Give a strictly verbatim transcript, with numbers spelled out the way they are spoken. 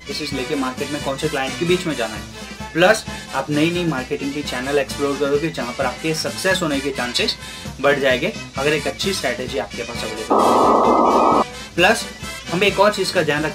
Services लेके market में कौन से क्लाइंट के बीच में जाना है। प्लस आप नई नई मार्केटिंग की चैनल एक्सप्लोर करोगे जहाँ पर आपके सक्सेस होने के चांसेस बढ़ जाएंगे अगर एक अच्छी स्ट्रैटेजी आपके पास अवेलेबल है। प्लस हमें एक और चीज़ का ध्यान